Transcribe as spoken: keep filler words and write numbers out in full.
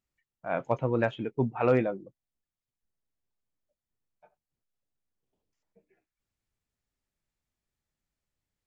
আহ, কথা বলে আসলে খুব ভালোই লাগলো।